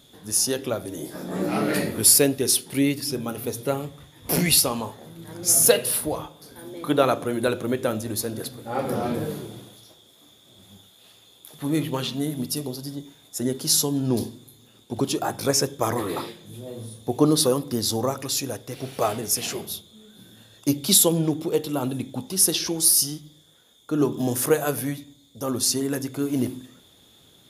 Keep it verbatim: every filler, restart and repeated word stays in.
du siècle à venir. Amen. Le Saint-Esprit se manifestant puissamment. Amen. Sept fois que dans, la première, dans le premier temps dit le Saint-Esprit. Vous pouvez imaginer, mais tiens comme ça, tu dis, Seigneur, qui sommes-nous pour que tu adresses cette parole-là? Pour que nous soyons tes oracles sur la terre pour parler de ces choses. Et qui sommes-nous pour être là en train d'écouter ces choses-ci que le, mon frère a vues dans le ciel? Il a dit qu'il n'est